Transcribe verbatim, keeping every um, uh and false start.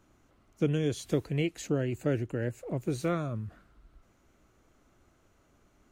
The nurse took an X-ray photograph of his arm.